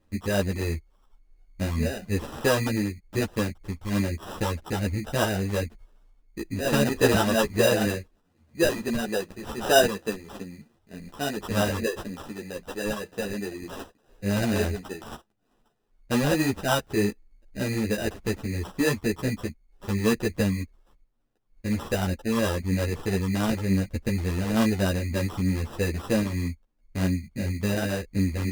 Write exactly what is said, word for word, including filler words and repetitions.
decided it. And uh, there's so many different components that I decided that it's hard to say how like that. Yeah, you can have like it's hard to say something and hard to say how to get something to that that I tell you. Yeah. And how do you talk to any of the aspects of this? Yes, I think that to look at them and start to realize, you know, to sort of imagine that the things that are around about invention is sort of certain and and their invention.